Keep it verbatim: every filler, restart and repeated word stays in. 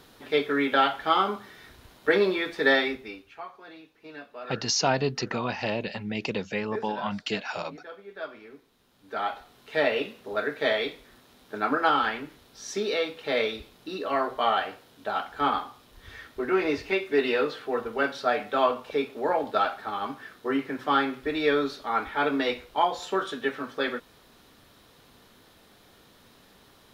Cakery dot com, bringing you today the chocolatey peanut butter. I decided to go ahead and make it available on GitHub. w w w dot k, the letter K, the number nine, C A K E R Y dot com. We're doing these cake videos for the website dog cake world dot com, where you can find videos on how to make all sorts of different flavored